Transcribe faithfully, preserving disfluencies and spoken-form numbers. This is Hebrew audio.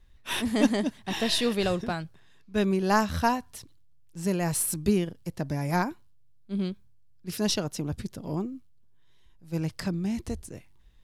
אתה שובי לאולפן. במילה אחת, זה להסביר את הבעיה, לפני שרצים לפתרון, ולכמת את זה.